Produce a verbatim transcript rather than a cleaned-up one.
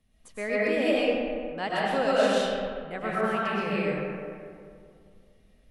It's very, very big, much push, never find you here.